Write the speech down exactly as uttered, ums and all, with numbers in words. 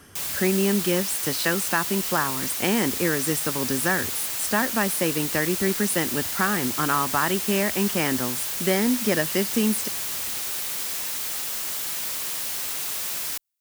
Premium gifts to show-stopping flowers and irresistible desserts. Start by saving thirty-three percent with Prime on all body care and candles. Then get a fifteen... St-